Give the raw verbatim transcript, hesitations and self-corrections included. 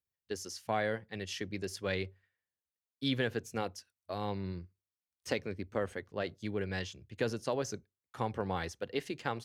this is fire and it should be this way, even if it's not um, technically perfect like you would imagine, because it's always a compromise. But if he comes